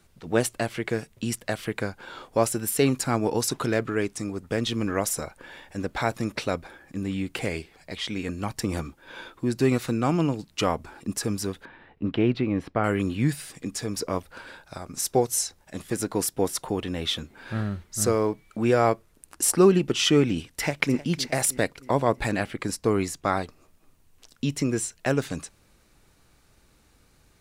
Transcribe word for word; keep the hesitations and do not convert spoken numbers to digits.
West Africa, East Africa, whilst at the same time we're also collaborating with Benjamin Rossa and the Python Club in the U K, actually in Nottingham, who is doing a phenomenal job in terms of engaging and inspiring youth in terms of um, sports and physical sports coordination. Mm, so mm. we are slowly but surely tackling, tackling each aspect of our Pan-African stories by eating this elephant.